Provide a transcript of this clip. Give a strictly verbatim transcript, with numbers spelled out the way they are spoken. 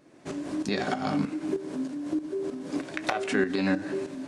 Yeah, um, after dinner.